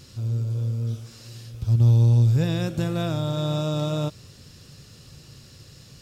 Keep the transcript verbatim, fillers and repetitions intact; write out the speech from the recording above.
پناه دلم